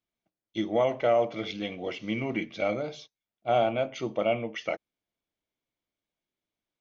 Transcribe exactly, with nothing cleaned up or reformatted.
Igual que altres llengües minoritzades, ha anat superant obstacles.